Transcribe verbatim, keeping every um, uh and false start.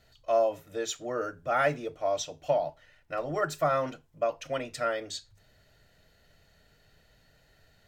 of this word by the Apostle Paul. Now, the word's found about twenty times